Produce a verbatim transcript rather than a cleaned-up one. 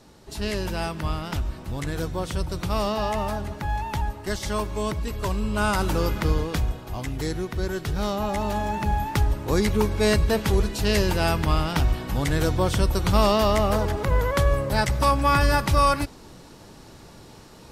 আমার মনের বসত ঘর কেশবতী কন্যা লো অঙ্গে রূপের ঝড় ওই রূপেতে পুরছে আমার মনের বসত ঘর এত মায়া তোর